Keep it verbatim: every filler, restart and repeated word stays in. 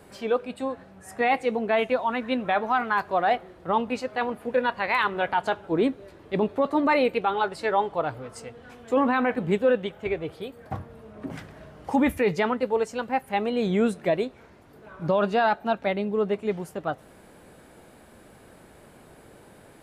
ছিল কিছু স্ক্র্যাচ এবং গাড়িটি অনেক দিন ব্যবহার না করায় রংটি সে তেমন ফুটে না থাকায় আমরা টাচ আপ করি এবং প্রথমবারই এটি বাংলাদেশে রং করা হয়েছে। চলুন ভাই আমরা একটু ভিতরের দিক থেকে দেখি। খুবই ফ্রেশ, যেমনটি বলেছিলাম ভাই ফ্যামিলি ইউজড গাড়ি। দরজার আপনার প্যাডিংগুলো দেখলে বুঝতে পারছেন